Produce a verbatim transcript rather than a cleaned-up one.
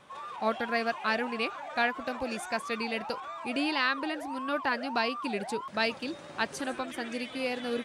Auto driver അരുണിനെ Kazhakkoottam police കസ്റ്റഡിയിലെടുത്തു. ഇടിയിൽ ambulance മുന്നോട്ടാഞ്ഞു ബൈക്കിലിടിച്ചു. ബൈക്കിൽ അച്ഛനൊപ്പം സഞ്ചരിക്കുകയായിരുന്ന ഒരു